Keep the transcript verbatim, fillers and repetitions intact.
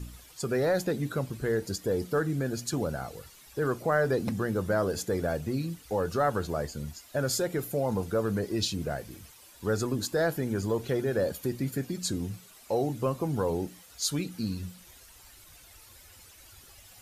So they ask that you come prepared to stay thirty minutes to an hour. They require that you bring a valid state I D or a driver's license and a second form of government-issued I D. Resolute Staffing is located at fifty fifty-two Old Buncombe Road, Suite E,